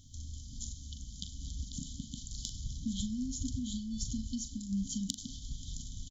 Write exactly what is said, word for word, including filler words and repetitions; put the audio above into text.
Пожалуйста, пожалуйста, исполните.